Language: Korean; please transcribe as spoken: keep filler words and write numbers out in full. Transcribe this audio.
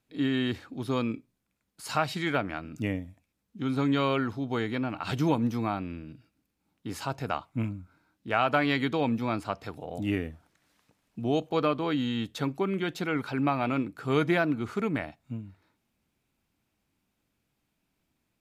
이 우선 사실이라면 예. 윤석열 후보에게는 아주 엄중한 이 사태다. 음. 야당에게도 엄중한 사태고 예. 무엇보다도 이 정권 교체를 갈망하는 거대한 그 흐름에 음.